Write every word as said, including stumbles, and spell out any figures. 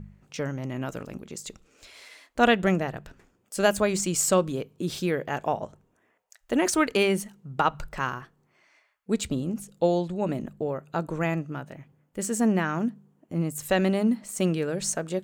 German and other languages too. Thought I'd bring that up. So that's why you see sobie here at all. The next word is babka, which means old woman or a grandmother. This is a noun and it's feminine, singular, subject,